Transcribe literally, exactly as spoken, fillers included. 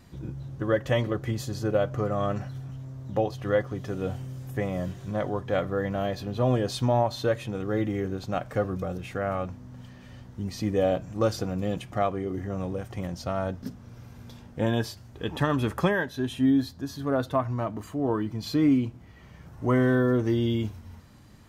the rectangular pieces that I put on bolts directly to the fan, and that worked out very nice. And there's only a small section of the radiator that's not covered by the shroud. You can see that, less than an inch probably over here on the left hand side. And it's, in terms of clearance issues, this is what I was talking about before. You can see where the